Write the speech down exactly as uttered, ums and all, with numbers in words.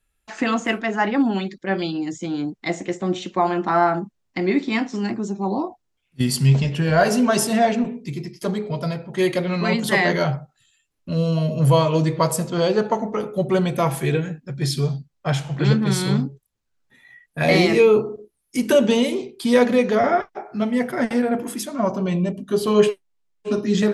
O financeiro pesaria muito pra mim, assim, essa questão de, tipo, aumentar. É mil e quinhentos, né, que você falou? Isso, mil e quinhentos reais e mais cem reais no ticket que também conta, né? Porque, querendo ou não, a Pois pessoa é. pega um, um valor de quatrocentos reais é para complementar a feira, né? Da pessoa, as compras da pessoa. Uhum. Aí É, eu. E também que agregar na minha carreira, né, profissional também, né? Porque eu sou estudante de